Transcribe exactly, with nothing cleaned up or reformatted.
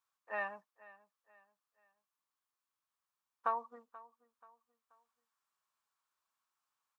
É, é, é, é. Talvez, talvez, talvez, talvez.